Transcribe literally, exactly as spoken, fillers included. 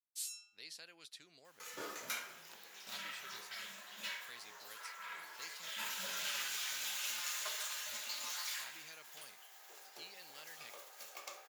They said it was too morbid. Not be sure these had crazy Brits. They can't control their own feet. Bobby had a point. He and Leonard had